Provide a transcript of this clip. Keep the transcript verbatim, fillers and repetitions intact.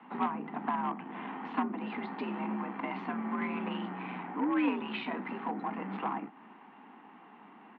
write about somebody who's dealing with this and really, really show people what it's like.